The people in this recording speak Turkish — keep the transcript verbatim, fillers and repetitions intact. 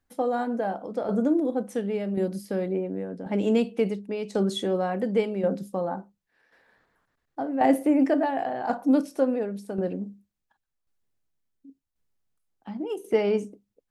falan da o da adını mı hatırlayamıyordu, söyleyemiyordu. Hani inek dedirtmeye çalışıyorlardı, demiyordu falan. Abi ben senin kadar e, aklımda tutamıyorum sanırım. Ay, neyse